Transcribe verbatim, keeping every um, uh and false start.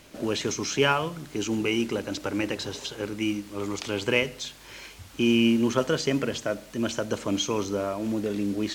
Cohesió social, que és un vehicle que ens permet exercir els nostres drets, i nosaltres sempre hem estat defensors d'un model lingüístic